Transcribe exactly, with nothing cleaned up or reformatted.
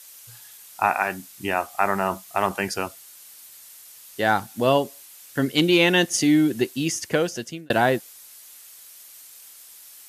I, I yeah, I don't know. I don't think so. Yeah, well, from Indiana to the East Coast, a team that I